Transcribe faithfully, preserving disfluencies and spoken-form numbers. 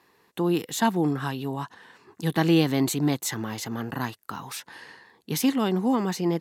Tui savunhajua, jota lievensi metsämaiseman raikkaus, ja silloin huomasin,